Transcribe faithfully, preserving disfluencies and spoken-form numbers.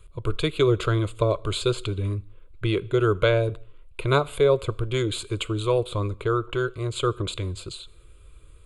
a particular train of thought persisted in, be it good or bad, cannot fail to produce its results on the character and circumstances.